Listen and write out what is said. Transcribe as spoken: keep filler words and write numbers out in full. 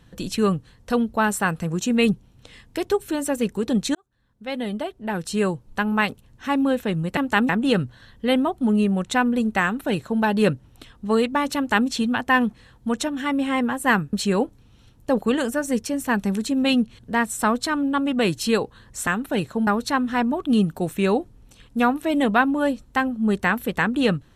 thị trường thông qua sàn Thành phố Hồ Chí Minh. Kết thúc phiên giao dịch cuối tuần trước, vê en Index đảo chiều tăng mạnh hai mươi phẩy một tám tám điểm lên mốc một nghìn một trăm lẻ tám phẩy không ba điểm với ba trăm tám mươi chín mã tăng, một trăm hai mươi hai mã giảm chiếu. Tổng khối lượng giao dịch trên sàn Thành phố Hồ Chí Minh đạt sáu trăm năm mươi bảy triệu tám phẩy không sáu hai mươi mốt nghìn cổ phiếu. Nhóm vê en ba mươi tăng mười tám phẩy tám điểm